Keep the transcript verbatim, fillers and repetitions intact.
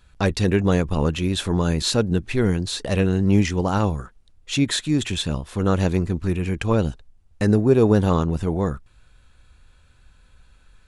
I tendered my apologies for my sudden appearance at an unusual hour. She excused herself for not having completed her toilet, and the widow went on with her work.